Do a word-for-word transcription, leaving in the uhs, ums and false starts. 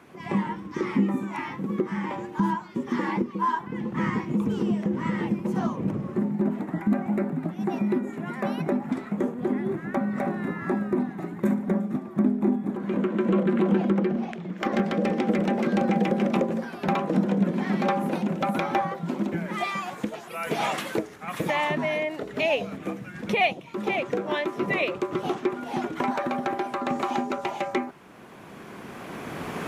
Seven, eight. Kick, kick. One, two, three.